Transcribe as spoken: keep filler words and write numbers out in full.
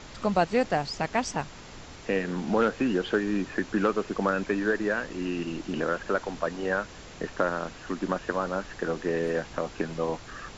compatriotas a casa. Eh, bueno, sí, yo soy, soy piloto, soy comandante de Iberia y, y la verdad es que la compañía estas últimas semanas creo que ha estado haciendo